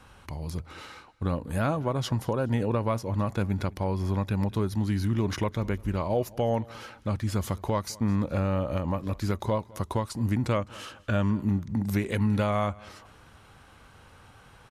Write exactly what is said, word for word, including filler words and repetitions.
Pause. Oder, ja, war das schon vor der, nee, oder war es auch nach der Winterpause, so nach dem Motto, jetzt muss ich Süle und Schlotterbeck wieder aufbauen, nach dieser verkorksten, äh, nach dieser kor- verkorksten Winter, ähm, W M da.